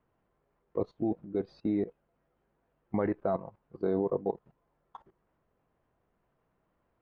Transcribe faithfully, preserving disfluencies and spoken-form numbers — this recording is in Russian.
послу Гарсия Моритану за его работу.